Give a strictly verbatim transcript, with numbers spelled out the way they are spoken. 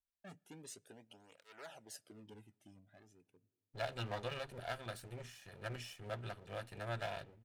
التيم ب ستمية جنيه، الواحد ب ستمية جنيه في التيم، حاجه زي كده. لا ده الموضوع دلوقتي بقى اغلى، عشان دي مش ده مش مبلغ دلوقتي، انما ده